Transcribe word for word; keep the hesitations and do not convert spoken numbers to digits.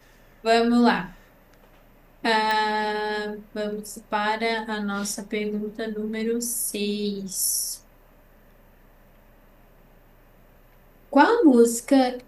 Vamos lá. Ah, vamos para a nossa pergunta número seis. Qual música